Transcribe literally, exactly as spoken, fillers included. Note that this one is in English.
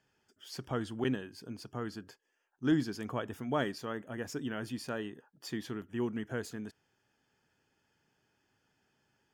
supposed winners and supposed losers in quite different ways. So I, I guess, you know, as you say, to sort of the ordinary person in the